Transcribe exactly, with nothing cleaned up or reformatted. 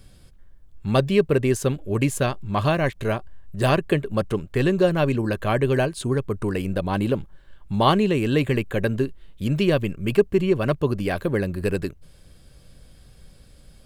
மத்தியப் பிரதேசம், ஒடிசா, மகாராஷ்டிரா, ஜார்க்கண்ட் மற்றும் தெலுங்கானாவில் உள்ள காடுகளால் சூழப்பட்டுள்ள இந்த மாநிலம், மாநில எல்லைகளைக் கடந்து இந்தியாவின் மிகப்பெரிய வனப்பகுதியாக விளங்குகிறது.